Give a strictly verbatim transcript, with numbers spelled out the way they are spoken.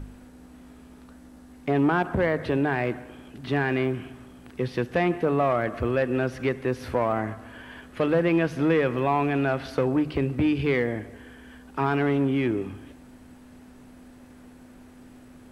And my prayer tonight, Johnny, is to thank the Lord for letting us get this far, for letting us live long enough so we can be here honoring you